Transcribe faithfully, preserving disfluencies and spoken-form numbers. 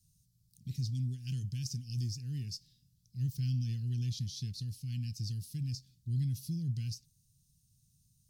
Because when we're at our best in all these areas, our family, our relationships, our finances, our fitness, we're going to feel our best.